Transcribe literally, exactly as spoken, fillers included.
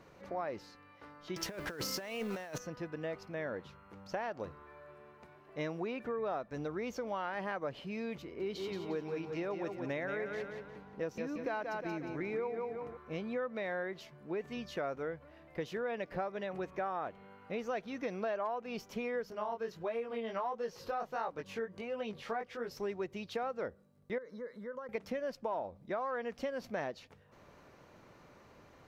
twice. She took her same mess into the next marriage, sadly. And we grew up, and the reason why I have a huge issue when we deal with marriage is you've got to be real in your marriage with each other, because you're in a covenant with God. And he's like, you can let all these tears and all this wailing and all this stuff out, but you're dealing treacherously with each other. You're, you're, you're like a tennis ball. Y'all are in a tennis match.